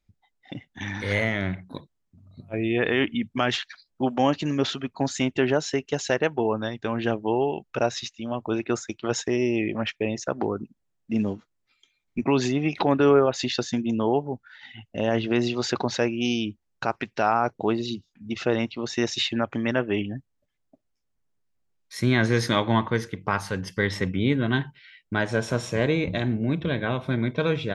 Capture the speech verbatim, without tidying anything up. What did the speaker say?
É, co- Aí, eu, e- mas o bom é que no meu subconsciente eu já sei que a série é boa, né? Então eu já vou pra assistir uma coisa que eu sei que vai ser uma experiência boa de, de novo. Inclusive, quando eu assisto assim de novo, é, às vezes você consegue captar coisas diferentes que você assistiu na primeira vez, né? sim, às vezes alguma coisa que passa despercebida, né? Mas essa série é muito legal, foi muito elogiada.